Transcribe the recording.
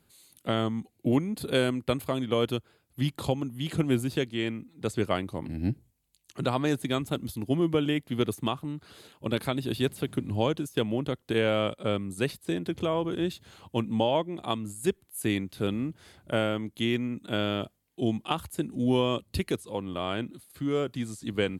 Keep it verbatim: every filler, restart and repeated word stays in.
Ähm, und ähm, dann fragen die Leute, wie, kommen, wie können wir sicher gehen, dass wir reinkommen? Mhm. Und da haben wir jetzt die ganze Zeit ein bisschen rumüberlegt, wie wir das machen. Und da kann ich euch jetzt verkünden, heute ist ja Montag der ähm, sechzehnte, glaube ich. Und morgen am siebzehnten Ähm, gehen äh, um achtzehn Uhr Tickets online für dieses Event.